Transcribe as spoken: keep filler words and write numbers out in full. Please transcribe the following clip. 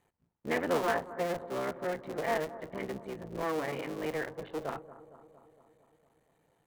Nevertheless, they are still referred to as dependencies of Norway in later official documents.